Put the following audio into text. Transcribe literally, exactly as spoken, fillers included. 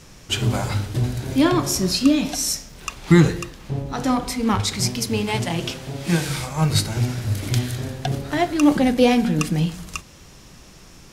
What's it about? The answer's yes. Really? I don't too much because it gives me an headache. Yeah, I understand. I hope you're not going to be angry with me.